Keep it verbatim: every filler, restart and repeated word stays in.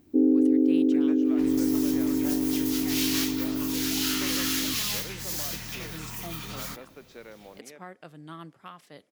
with her day job. It's part of a nonprofit